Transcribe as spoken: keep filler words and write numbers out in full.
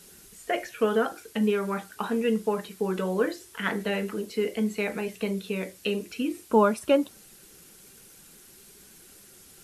six products and they are worth one hundred and forty-four dollars. And now I'm going to insert my skincare empties. For skin